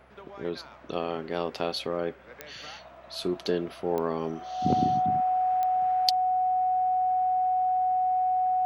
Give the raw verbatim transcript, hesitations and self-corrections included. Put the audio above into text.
There's uh, Galatasaray swooped in for um,